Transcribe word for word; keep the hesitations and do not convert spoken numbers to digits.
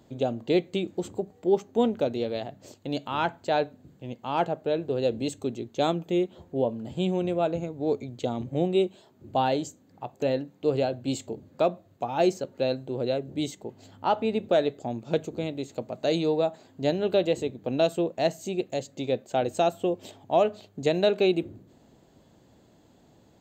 Exam date थी उसको postpone कर दिया गया है, यानी आठ चार यानी आठ अप्रैल दो हज़ार बीस को जो एग्ज़ाम थे वो अब नहीं होने वाले हैं, वो एग्ज़ाम होंगे बाईस अप्रैल दो हज़ार बीस को। कब? बाईस अप्रैल दो हज़ार बीस को। आप यदि पहले फॉर्म भर चुके हैं तो इसका पता ही होगा। जनरल का जैसे कि पंद्रह सौ, एस सी एस टी का साढ़े सात सौ और जनरल का यदि